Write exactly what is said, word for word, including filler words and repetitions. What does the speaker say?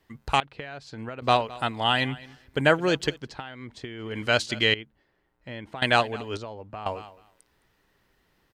podcasts and read about online, but never really took the time to investigate and find out what it was all about.